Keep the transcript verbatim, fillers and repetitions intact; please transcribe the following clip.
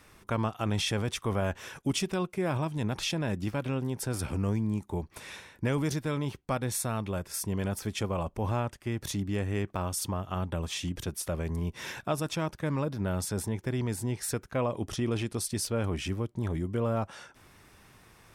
Anny Ševečkové, učitelky a hlavně nadšené divadelnice z Hnojníku. Neuvěřitelných padesát let s nimi nacvičovala pohádky, příběhy, pásma a další představení. A začátkem ledna se s některými z nich setkala u příležitosti svého životního jubilea